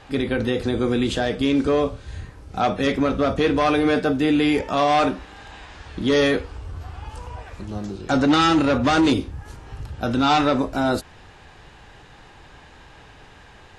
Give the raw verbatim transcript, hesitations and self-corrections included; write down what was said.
Cricket देखने को मिली शायकीन को। अब एक मरतबा फिर बॉलिंग में तब्दीली और ये अदनान रब्बानी अदनान रब,